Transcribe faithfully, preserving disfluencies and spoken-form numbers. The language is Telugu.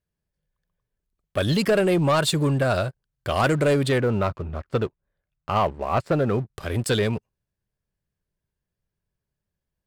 పల్లికరనై మార్ష్ గుండా కారు డ్రైవ్ చేయడం నాకు నచ్చదు. ఆ వాసనను భరించలేము.